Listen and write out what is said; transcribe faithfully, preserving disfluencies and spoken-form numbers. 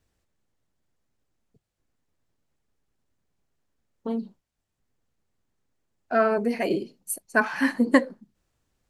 مم. اه، دي حقيقي. ص- صح.